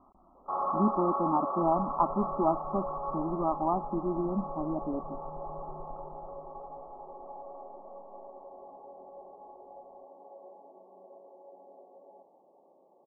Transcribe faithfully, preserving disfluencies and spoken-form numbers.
Bi poeten artean apustu askoz seguruagoa zirudien Xabier López.